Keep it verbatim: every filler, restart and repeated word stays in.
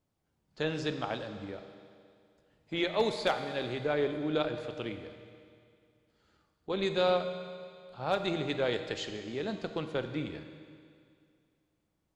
تنزل مع الأنبياء، هي أوسع من الهداية الأولى الفطرية، ولذا هذه الهداية التشريعية لن تكون فردية،